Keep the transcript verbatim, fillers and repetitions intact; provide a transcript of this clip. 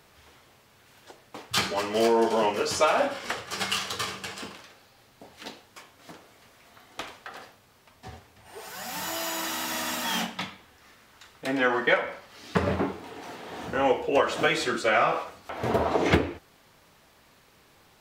One more over on this side. And there we go. Now we'll pull our spacers out.